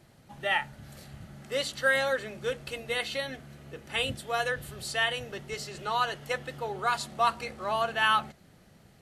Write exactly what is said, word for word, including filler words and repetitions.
that. This trailer's in good condition. The paint's weathered from setting, but this is not a typical rust bucket rotted out